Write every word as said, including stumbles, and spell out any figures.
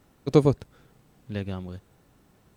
טובות. לגמרי.